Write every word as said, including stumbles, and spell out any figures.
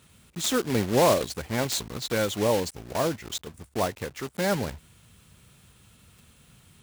He certainly was the handsomest as well as the largest of the flycatcher family.